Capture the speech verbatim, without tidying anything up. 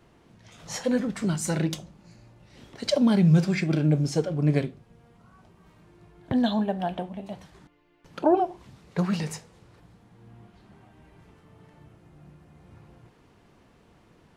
ሰነዶቹን አሰርቂ ተጨማሪ መቶ ሺህ ብር እንደምትሰጠው ንገሪው እና አሁን ለምን አልደውልለት ጥሩ ነው ደውልለት